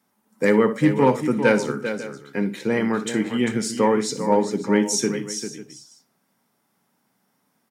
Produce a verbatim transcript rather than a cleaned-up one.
They were people of the desert and clamored to hear his stories about the great cities.